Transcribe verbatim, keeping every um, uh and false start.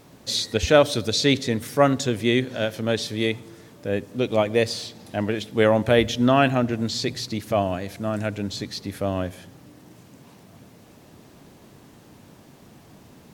The shelves of the seat in front of you, uh, for most of you, they look like this, and we're on page nine hundred sixty-five. nine hundred sixty-five.